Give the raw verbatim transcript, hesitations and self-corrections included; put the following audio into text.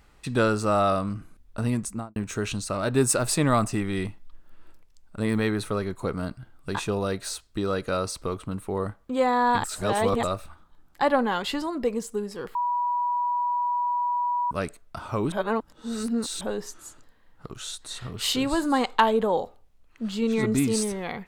She does. Um, I think it's not nutrition stuff. I did. I've seen her on T V. I think maybe it's for like equipment. Like she'll like be like a spokesman for. Yeah. Uh, yeah. Stuff. I don't know. She was on The Biggest Loser. Like host. I don't know. Mm-hmm. Hosts. Hosts. Hosts. She was my idol. Junior and senior year.